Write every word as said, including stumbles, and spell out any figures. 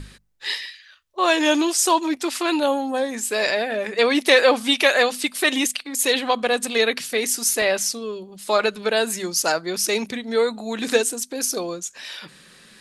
Olha, eu não sou muito fã, não, mas é, é, eu entendo, eu vi que, eu fico feliz que seja uma brasileira que fez sucesso fora do Brasil, sabe? Eu sempre me orgulho dessas pessoas.